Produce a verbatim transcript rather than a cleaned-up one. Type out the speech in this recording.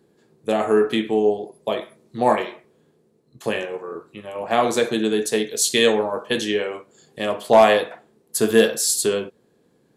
that I heard people like Marty playing over. You know, how exactly do they take a scale or an arpeggio and apply it to this, to